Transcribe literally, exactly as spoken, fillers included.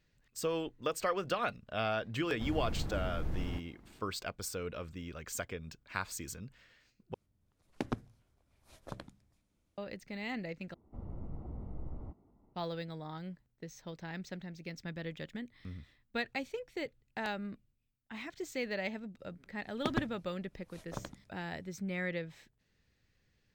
So let's start with Dawn. Uh, Julia, you watched uh, the first episode of the like second half season. Oh, it's gonna end. I think following along this whole time, sometimes against my better judgment. Mm-hmm. But I think that um, I have to say that I have a, a, a little bit of a bone to pick with this uh, this narrative